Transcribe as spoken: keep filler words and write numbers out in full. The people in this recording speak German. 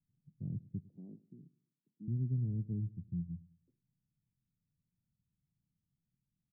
da ist total schwieriger, neue Rollen zu finden.